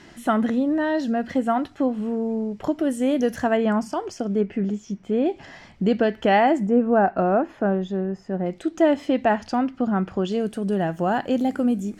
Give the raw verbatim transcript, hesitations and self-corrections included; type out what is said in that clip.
Sandrine, je me présente pour vous proposer de travailler ensemble sur des publicités, des podcasts, des voix off. Je serai tout à fait partante pour un projet autour de la voix et de la comédie.